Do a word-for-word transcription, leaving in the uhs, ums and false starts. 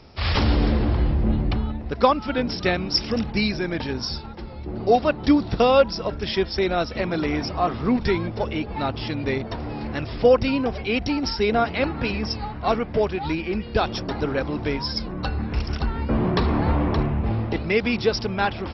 The confidence stems from these images. Over two-thirds of the Shiv Sena's M L As are rooting for Eknath Shinde, and fourteen of eighteen Sena M Ps are reportedly in touch with the rebel base. It may be just a matter of